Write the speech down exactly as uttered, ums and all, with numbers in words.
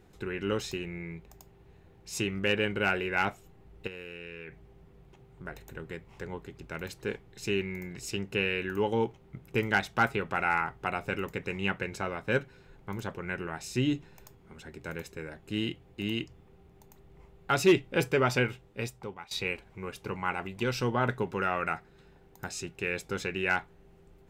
construirlo sin, sin ver en realidad... Eh, vale, creo que tengo que quitar este. Sin, sin que luego tenga espacio para, para hacer lo que tenía pensado hacer. Vamos a ponerlo así. Vamos a quitar este de aquí y... así, este va a ser... esto va a ser nuestro maravilloso barco por ahora. Así que esto sería